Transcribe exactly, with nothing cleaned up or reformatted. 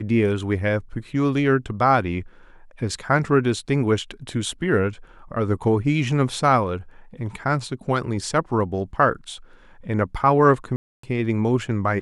ideas we have peculiar to body, as contradistinguished to spirit, are the cohesion of solid, and consequently separable parts, and a power of communicating motion by